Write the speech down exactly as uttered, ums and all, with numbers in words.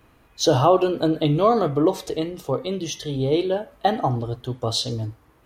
Ze houden een enorme belofte in voor industriële en andere toepassingen.